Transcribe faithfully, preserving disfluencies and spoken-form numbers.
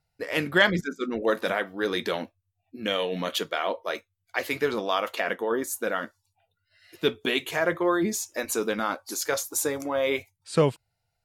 And Grammys is an award that I really don't know much about. Like, I think there's a lot of categories that aren't the big categories, and so they're not discussed the same way. So